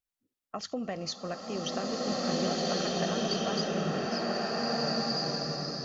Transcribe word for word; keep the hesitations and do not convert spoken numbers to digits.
Els convenis col·lectius d'àmbit inferior afectaran les parts civils.